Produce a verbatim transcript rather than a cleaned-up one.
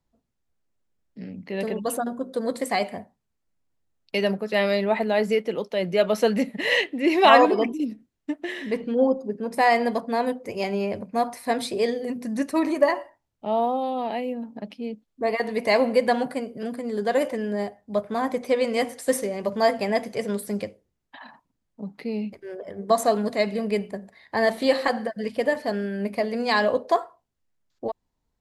مم، كده كده. بس انا كنت موت في ساعتها. ايه ده؟ ما كنت يعني الواحد لو عايز يقتل قطة يديها بصل دي؟ دي اه معلومة بجد، جديدة. بتموت بتموت فعلا، ان بطنها مت... يعني بطنها بتفهمش ايه اللي انت اديتهولي ده. اه ايوه اكيد. بجد بيتعبهم جدا، ممكن ممكن لدرجة ان بطنها تتهري، ان هي تتفصل، يعني بطنها كأنها تتقسم نصين كده. اوكي. البصل متعب ليهم جدا. انا في حد قبل كده كان مكلمني على قطة